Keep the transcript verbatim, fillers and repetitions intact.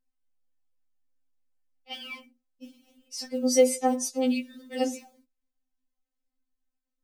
Só que não sei se está disponível no Brasil.